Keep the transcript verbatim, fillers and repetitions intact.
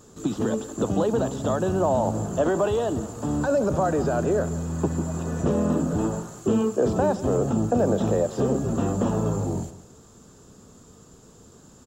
Strips, the flavor that started it all. Everybody in? I think the party's out here. There's fast food, and then there's K F C.